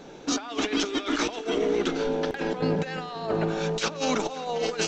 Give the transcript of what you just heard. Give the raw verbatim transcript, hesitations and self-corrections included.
Out into the cold, and from then on, Toad Hall was